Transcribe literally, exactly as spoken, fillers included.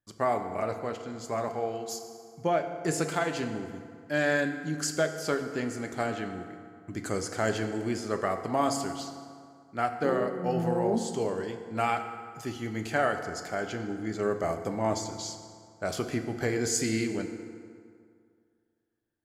There's probably a lot of questions, a lot of holes, but it's a kaiju movie, and you expect certain things in a kaiju movie because kaiju movies are about the monsters, not their overall story, not the human characters. Kaiju movies are about the monsters. That's what people pay to see when